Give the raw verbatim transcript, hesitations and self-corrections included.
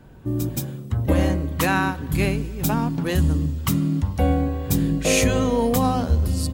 When God gave out rhythm, sure was